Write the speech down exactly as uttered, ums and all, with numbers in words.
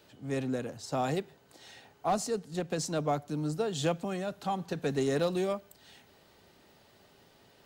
verilere sahip. Asya cephesine baktığımızda Japonya tam tepede yer alıyor.